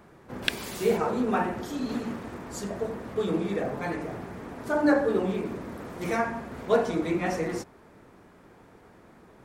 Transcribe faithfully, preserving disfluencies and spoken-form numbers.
写好一满的记忆是不不容易的，我跟你讲，真的不容易。你看我九零年写的